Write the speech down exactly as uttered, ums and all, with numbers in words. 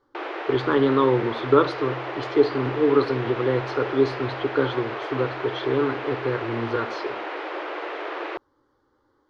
Признание нового государства естественным образом является ответственностью каждого государства-члена этой организации.